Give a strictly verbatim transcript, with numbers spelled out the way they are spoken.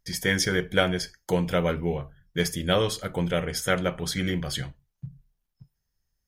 existencia de planes contra Balboa destinados a contrarrestar la posible invasión.